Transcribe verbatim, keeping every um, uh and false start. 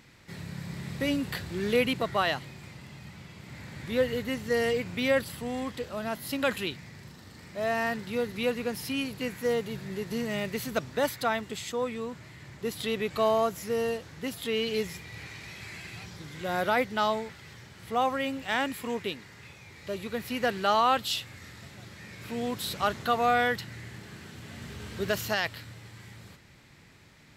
Pink lady papaya. It is uh, it bears fruit on a single tree, and here you can see it is uh, this is the best time to show you this tree, because uh, this tree is uh, right now flowering and fruiting. The, you can see the large fruits are covered with a sack.